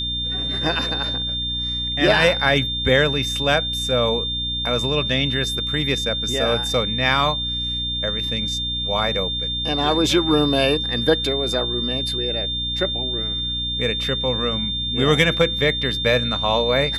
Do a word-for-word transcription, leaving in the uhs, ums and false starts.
And yeah. I, I barely slept, so I was a little dangerous the previous episode. Yeah. So now everything's wide open. And I was your roommate, and Victor was our roommate, so we had a triple room. We had a triple room. Yeah. We were going to put Victor's bed in the hallway,